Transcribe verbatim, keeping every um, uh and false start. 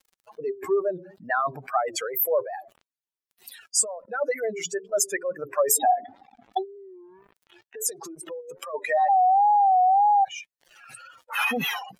with a proven non-proprietary format. So now that you're interested, let's take a look at the price tag. This includes both the ProCat.